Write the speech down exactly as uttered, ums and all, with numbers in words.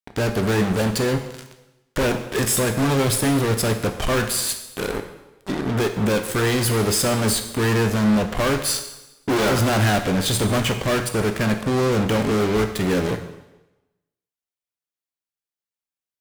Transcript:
that they're very inventive. But it's like one of those things where it's like the parts, uh, that, that phrase where the sum is greater than the parts, yeah. does not happen. It's just a bunch of parts that are kind of cool and don't really work together.